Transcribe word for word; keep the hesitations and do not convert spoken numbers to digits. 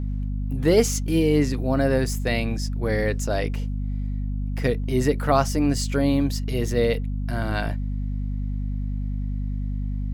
this is one of those things where it's like, could, is it crossing the streams? Is it, uh,